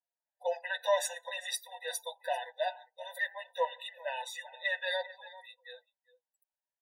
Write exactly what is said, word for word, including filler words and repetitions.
Completò i suoi primi studi a Stoccarda, dove frequentò il Gymnasium Eberhard Ludwig.